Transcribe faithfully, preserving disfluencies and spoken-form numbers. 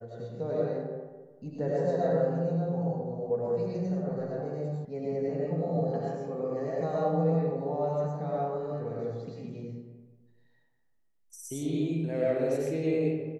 su historia. Y tercero, los niños como, como por fin desarrollar bien y entender como la psicología de cada uno y cómo avanza cada uno dentro de su psiquis. Sí, la verdad es que